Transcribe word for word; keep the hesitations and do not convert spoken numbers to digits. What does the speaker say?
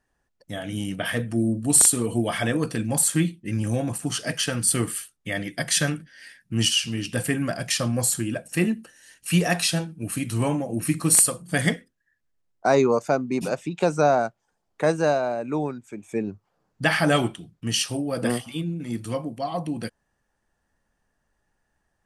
يعني بحبه. بص، هو حلاوة المصري ان هو ما فيهوش اكشن صرف، يعني الاكشن مش مش ده فيلم اكشن مصري، لا، فيلم فيه اكشن وفيه دراما وفيه قصة، فاهم؟ ايوه فاهم، بيبقى فيه كذا كذا لون في الفيلم. ده حلاوته، مش هو مم. داخلين يضربوا بعض